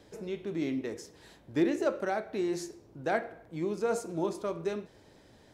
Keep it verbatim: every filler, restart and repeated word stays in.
need to be indexed. There is a practice that users, most of them,